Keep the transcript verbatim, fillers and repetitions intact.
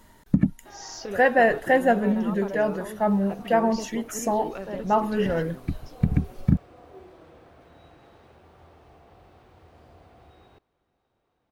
treize avenue du Docteur de Framont, quarante-huit, cent, Marvejols